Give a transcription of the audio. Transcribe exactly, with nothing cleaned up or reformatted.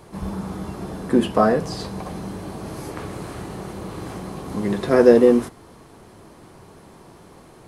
goose biots. We're going to tie that in